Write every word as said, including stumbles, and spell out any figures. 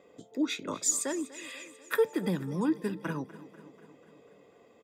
pușilor săi cât de mult îl preocupă.